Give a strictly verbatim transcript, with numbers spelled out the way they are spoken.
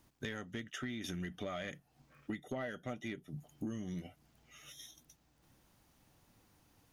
They are big trees and reply, require plenty of room.